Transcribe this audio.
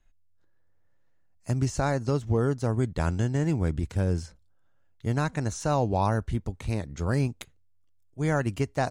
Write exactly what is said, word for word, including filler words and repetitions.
And besides, those words are redundant anyway, because you're not going to sell water people can't drink. We already get that